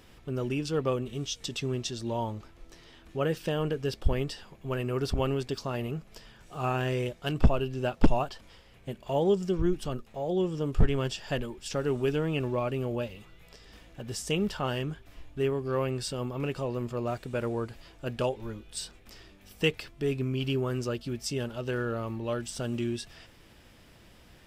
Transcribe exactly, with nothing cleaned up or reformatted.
when the leaves are about an inch to two inches long. What I found at this point, when I noticed one was declining, I unpotted that pot, and all of the roots on all of them pretty much had started withering and rotting away. At the same time, they were growing some, I'm going to call them, for lack of a better word, adult roots. Thick, big, meaty ones like you would see on other um, large sundews.